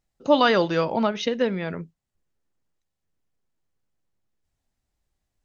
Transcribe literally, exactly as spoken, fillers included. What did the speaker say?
Kolay oluyor. Ona bir şey demiyorum.